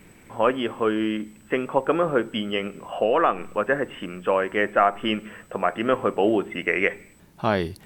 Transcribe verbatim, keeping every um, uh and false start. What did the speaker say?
可以去正確咁樣去辨認可能或者係潛在嘅詐騙，同埋點樣去保護自己嘅。係